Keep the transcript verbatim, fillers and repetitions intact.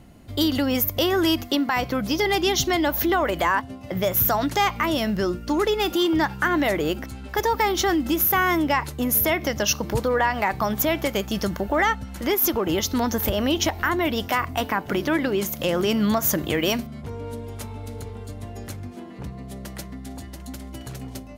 I Louis Ellit i mbajtur ditën e djeshme në Florida dhe sonte ai e mbyll turin e tij në Amerikë. Këto kanë qenë disa nga insertet të shkëputura nga koncertet e tij të bukura dhe sigurisht mund të themi që Amerika e ka pritur Louis Ellin më së miri.